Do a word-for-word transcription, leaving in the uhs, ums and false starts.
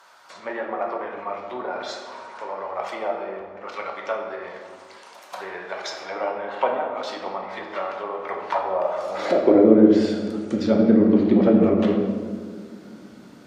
medias maratones más duras por la orografía de nuestra capital de, de, de las que se celebran en España. Así lo manifiesta, yo lo he preguntado a, a corredores precisamente en los dos últimos años.